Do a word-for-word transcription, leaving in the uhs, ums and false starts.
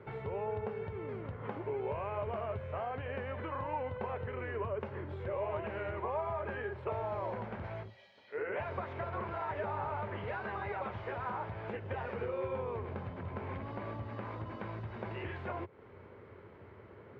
Волосами вдруг покрылось все его лицо. Эх, башка дурная, пьяная моя башка, тебя люблю.